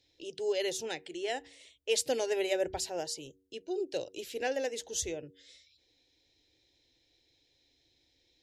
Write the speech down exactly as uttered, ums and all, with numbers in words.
y tú eres una cría, esto no debería haber pasado así. Y punto. Y final de la discusión.